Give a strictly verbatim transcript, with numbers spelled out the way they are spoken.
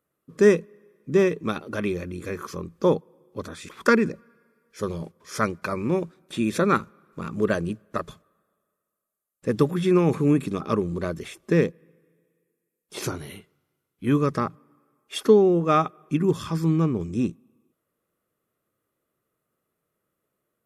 で、で、まあ、ガリガリ・ガリクソンと私二人で、その山間の小さな、まあ、村に行ったと。で、独自の雰囲気のある村でして、実はね、夕方、人がいるはずなのに、